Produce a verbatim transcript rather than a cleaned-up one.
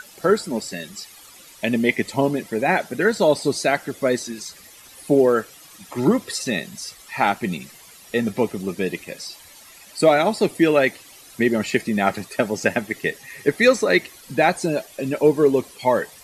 personal sins and to make atonement for that. But there's also sacrifices for group sins happening in the book of Leviticus. So I also feel like, maybe I'm shifting now to devil's advocate, it feels like that's a, an overlooked part